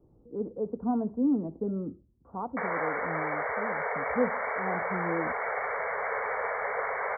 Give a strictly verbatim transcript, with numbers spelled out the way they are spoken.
it, it's a common theme that's been propagated in the press and pushed onto